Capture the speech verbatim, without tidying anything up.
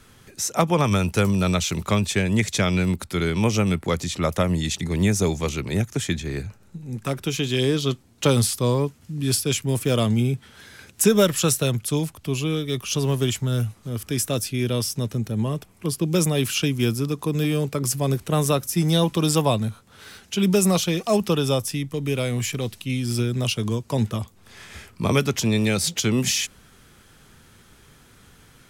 z abonamentem na naszym koncie niechcianym, który możemy płacić latami, jeśli go nie zauważymy. Jak to się dzieje? Tak to się dzieje, że często jesteśmy ofiarami cyberprzestępców, którzy, jak już rozmawialiśmy w tej stacji raz na ten temat, po prostu bez najwyższej wiedzy dokonują tak zwanych transakcji nieautoryzowanych, czyli bez naszej autoryzacji pobierają środki z naszego konta. Mamy do czynienia z czymś,